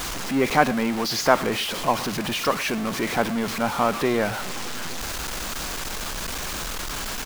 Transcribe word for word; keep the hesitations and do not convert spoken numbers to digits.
The academy was established after the destruction of the Academy of Nahadir.